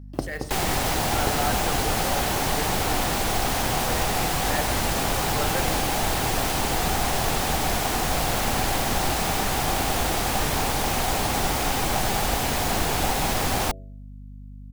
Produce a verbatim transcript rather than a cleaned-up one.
chest a large number of